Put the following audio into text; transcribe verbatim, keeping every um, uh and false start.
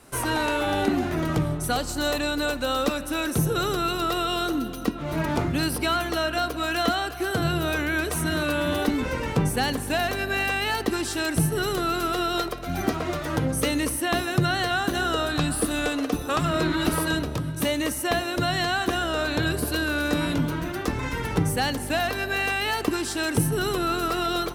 Saçlarını dağıtırsın, rüzgarlara bırakırsın. Sen sevmeye yakışırsın, seni sevmeyen ölsün, ölsün. Seni sevmeyen ölsün. Sen sevmeye yakışırsın,